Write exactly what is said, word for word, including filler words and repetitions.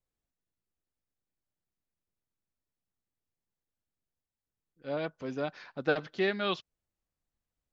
É, pois é. Até porque meus